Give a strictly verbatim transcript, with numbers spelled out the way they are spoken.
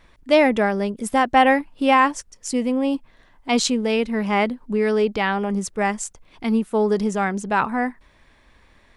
"There, darling, is that better?" he asked, soothingly, as she laid her head wearily down on his breast and he folded his arms about her.